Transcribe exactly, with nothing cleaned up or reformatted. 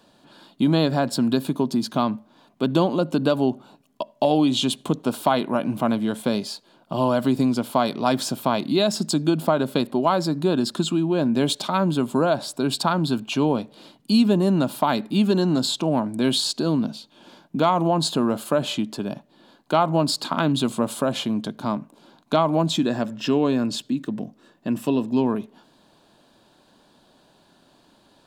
You may have had some difficulties come, but don't let the devil always just put the fight right in front of your face. Oh, everything's a fight. Life's a fight. Yes, it's a good fight of faith, but why is it good? It's because we win. There's times of rest. There's times of joy. Even in the fight, even in the storm, there's stillness. God wants to refresh you today. God wants times of refreshing to come. God wants you to have joy unspeakable and full of glory.